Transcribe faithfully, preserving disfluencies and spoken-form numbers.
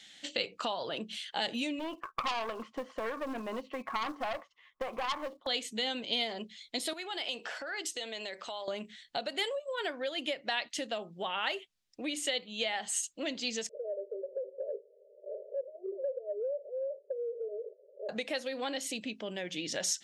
specific calling, uh, unique callings to serve in the ministry context that God has placed them in. And so we want to encourage them in their calling, uh, but then we want to really get back to the why we said yes when Jesus called us in the first place. Because we want to see people know Jesus.